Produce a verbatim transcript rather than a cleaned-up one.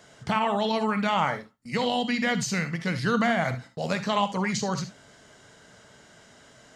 Power roll over and die. You'll all be dead soon because you're bad while they cut off the resources.